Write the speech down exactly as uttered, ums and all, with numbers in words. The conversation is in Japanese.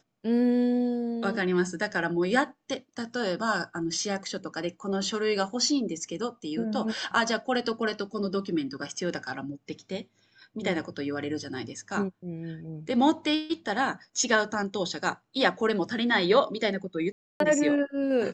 うーん。わかります。だからもうやって、例えば、あの、市役所とかでこの書類が欲しいんですけどって言うと、うんうんあ、じゃあこれとこれとこのドキュメントが必要だから持ってきて、みたいなことを言われるじゃないですうか。んうんうんで、持っていったら違う担当者が、いや、これも足りないよ、みたいなことを言うんですよ。る。